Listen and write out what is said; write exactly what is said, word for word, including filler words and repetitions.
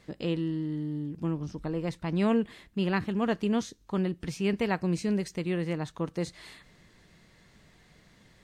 el, bueno, con su colega español, Miguel Ángel Moratinos, con el presidente de la Comisión de Exteriores de las Cortes,